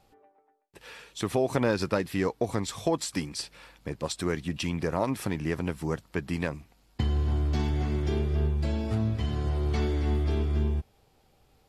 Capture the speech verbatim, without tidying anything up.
So volgende is dit tyd vir jou oggendsgodsdiens met pastoor Eugene Durant van die Lewende Woord Bediening.